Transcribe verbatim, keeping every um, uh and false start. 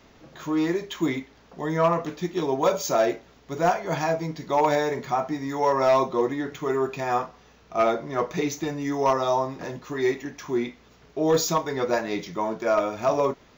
create a tweet where you're on a particular website without you having to go ahead and copy the U R L, go to your Twitter account, uh, you know, paste in the U R L and, and create your tweet or something of that nature. Go into uh, hello